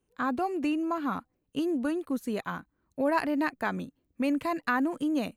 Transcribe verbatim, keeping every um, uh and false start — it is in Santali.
ᱟᱫᱚᱢ ᱫᱤᱱ ᱢᱟᱦᱟᱸ ᱤᱧ ᱵᱟᱹᱧ ᱠᱩᱥᱤᱭᱟᱜᱼᱟ ᱚᱲᱟᱜ ᱨᱮᱱᱟᱜ ᱠᱟᱹᱢᱤ, ᱢᱮᱱᱠᱷᱟᱱ ᱟᱱᱩ ᱤᱧᱮ